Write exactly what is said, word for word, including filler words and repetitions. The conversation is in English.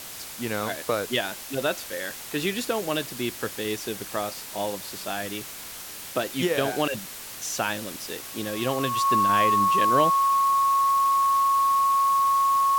you know, right. but yeah, no, that's fair. Because you just don't want it to be pervasive across all of society, but you yeah. don't want to silence it. You know, you don't want to just deny it in general.